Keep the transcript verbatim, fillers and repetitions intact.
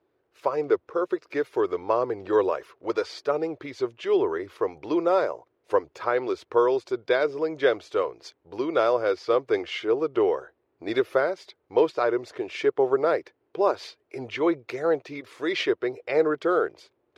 Find the perfect gift for the mom in your life with a stunning piece of jewelry from Blue Nile. From timeless pearls to dazzling gemstones, Blue Nile has something she'll adore. Need it fast? Most items can ship overnight. Plus, enjoy guaranteed free shipping and returns.